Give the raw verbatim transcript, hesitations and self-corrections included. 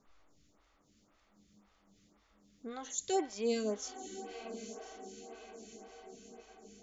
ну что делать